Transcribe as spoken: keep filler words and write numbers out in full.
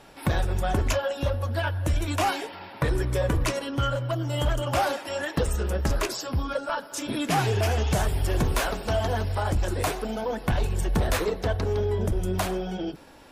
पागल हिप्नोटाइज करे जद